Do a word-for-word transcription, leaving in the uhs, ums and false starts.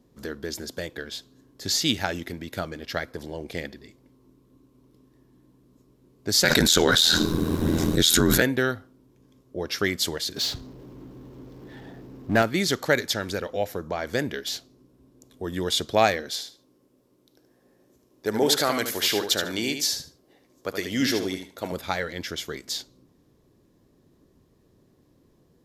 their business bankers to see how you can become an attractive loan candidate. The second source is through vendor or trade sources. Now, these are credit terms that are offered by vendors or your suppliers. They're most common for short-term needs, but they usually come with higher interest rates.